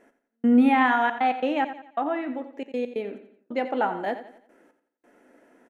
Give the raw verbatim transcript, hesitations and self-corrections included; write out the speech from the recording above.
Nja, nej, jag har ju bott i bodde jag på landet.